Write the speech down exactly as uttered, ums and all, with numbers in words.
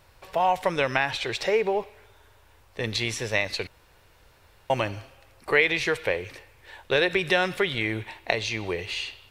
fall from their master's table. Then Jesus answered, Woman, great is your faith. Let it be done for you as you wish.